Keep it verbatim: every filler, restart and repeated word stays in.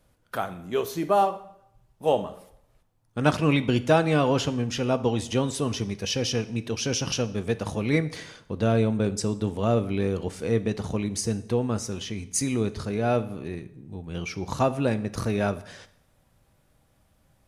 כאן יוסי בר, רומא. אנחנו לבריטניה, ראש הממשלה בוריס ג'ונסון שמתאושש עכשיו בבית החולים, הודע היום באמצעות דובריו לרופאי בית החולים סנט תומאס על שהצילו את חייו, הוא אומר שהוא חב להם את חייו.